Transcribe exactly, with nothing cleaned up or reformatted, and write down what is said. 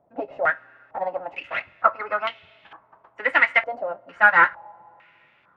Make sure. I'm going to give him a treat for it. Oh, here we go again. So this time I stepped into him. You saw that.